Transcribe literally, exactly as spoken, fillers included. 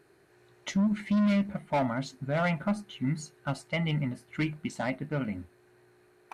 Two female performers wearing costumes are standing in the street beside a building.